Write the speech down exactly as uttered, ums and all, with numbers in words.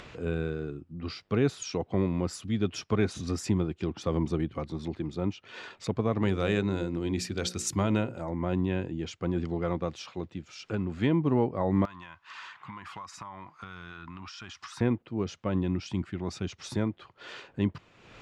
uh, dos preços ou com uma subida dos preços acima daquilo que estávamos habituados nos últimos anos. Só para dar uma ideia, na, no início desta semana, a Alemanha e a Espanha divulgaram dados relativos a novembro. A Alemanha com uma inflação uh, nos seis por cento, a Espanha nos cinco vírgula seis por cento. Em